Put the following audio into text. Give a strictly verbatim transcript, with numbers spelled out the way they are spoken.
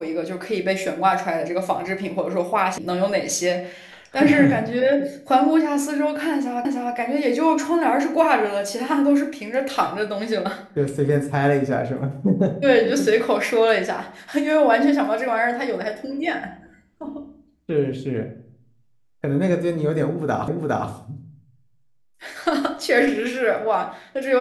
一个就可以被悬挂出来的这个仿制品或者说画型能有哪些。但是感觉环顾一下四周，看一下看一下，感觉也就窗帘是挂着的，其他的都是平着躺着东西了。就随便猜了一下是吗？对，就随口说了一下，因为我完全想不到这个玩意儿它有的还通电。是是，可能那个对你有点误导误导。确实是哇，那这有